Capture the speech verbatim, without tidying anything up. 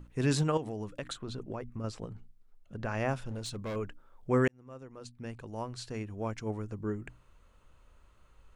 It is an oval of exquisite white muslin, a diaphanous abode wherein the mother must make a long stay to watch over the brood.